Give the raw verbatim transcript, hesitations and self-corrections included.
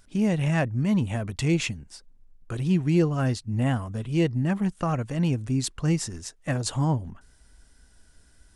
He had had many habitations, but he realized now that he had never thought of any of these places as home.